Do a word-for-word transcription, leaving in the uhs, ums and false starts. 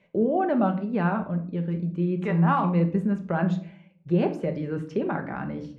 ohne Maria und ihre Idee zum genau. Female Business Brunch gäbe es ja dieses Thema gar nicht.